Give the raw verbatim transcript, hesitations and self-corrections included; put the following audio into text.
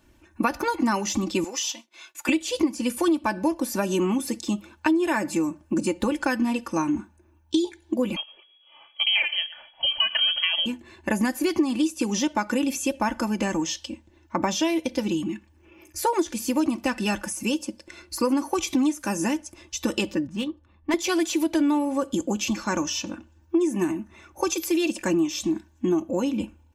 Воткнуть наушники в уши, включить на телефоне подборку своей музыки, а не радио, где только одна реклама. И гулять. Разноцветные листья уже покрыли все парковые дорожки. Обожаю это время. Солнышко сегодня так ярко светит, словно хочет мне сказать, что этот день – начало чего-то нового и очень хорошего. Не знаю, хочется верить, конечно, но ой ли.